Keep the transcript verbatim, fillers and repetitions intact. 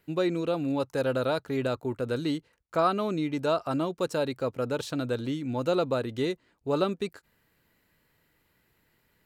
ಒಂಬೈನೂರ ಮೂವತ್ತೆರಡರ ಕ್ರೀಡಾಕೂಟದಲ್ಲಿ ಕಾನೋ ನೀಡಿದ ಅನೌಪಚಾರಿಕ ಪ್ರದರ್ಶನದಲ್ಲಿ ಮೊದಲ ಬಾರಿಗೆ ಒಲಿಂಪಿಕ್